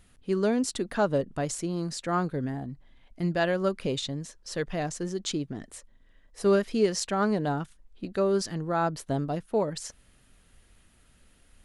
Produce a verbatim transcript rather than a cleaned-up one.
He learns to covet by seeing stronger men in better locations surpass his achievements. So if he is strong enough, he goes and robs them by force.